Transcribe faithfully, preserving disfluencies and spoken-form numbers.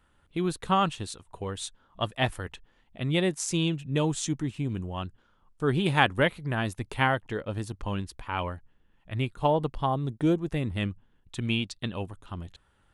He was conscious, of course, of effort, and yet it seemed no superhuman one, for he had recognized the character of his opponent's power, and he called upon the good within him to meet and overcome it.